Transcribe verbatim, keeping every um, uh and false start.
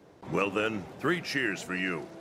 Well then, three cheers for you.